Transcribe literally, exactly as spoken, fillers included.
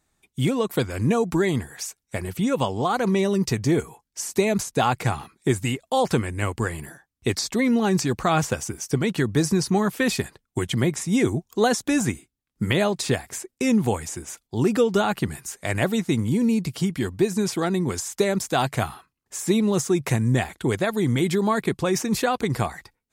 You look for the no-brainers, and if you have a lot of mailing to do, Stamps dot com is the ultimate no-brainer. It streamlines your processes to make your business more efficient, which makes you less busy. Mail checks, invoices, legal documents, and everything you need to keep your business running with Stamps dot com. Seamlessly connect with every major marketplace and shopping cart.